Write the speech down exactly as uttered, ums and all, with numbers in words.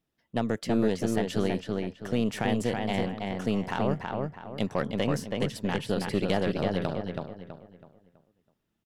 Number two Number is two essentially, is essentially clean transit, clean transit and, and clean power. Clean power. Important, Important things. things. They just match those two together. Together. They don't. They don't.